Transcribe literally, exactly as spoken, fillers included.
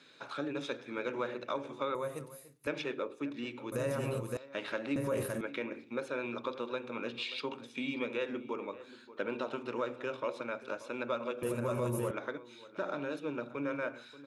هتخلّي نَفْسك في مجال واحد أو في فرع واحد، ده مش هيبقى مفيد ليك، وده يعني هيخلّيك واقف في مكانك. مثلًا لا قدّر الله أنت ما لقيتش شغل في مجال البرمجة، طَب أنت هتفضل واقف كده خلاص أنا هاستنى بقى لغاية ما ييجي والّا حاجة؟ لأ، أنا لازمًا أكون أنا